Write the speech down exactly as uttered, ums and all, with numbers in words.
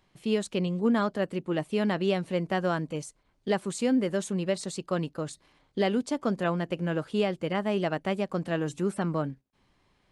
desafíos que ninguna otra tripulación había enfrentado antes, la fusión de dos universos icónicos, la lucha contra una tecnología alterada y la batalla contra los Yuuzhan Vong.